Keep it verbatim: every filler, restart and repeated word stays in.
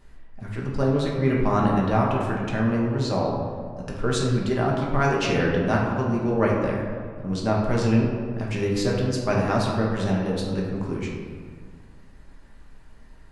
After the plan was agreed upon and adopted for determining the result, that the person who did occupy the chair did not have a legal right there, and was not president after the acceptance by the House of Representatives of the conclusion.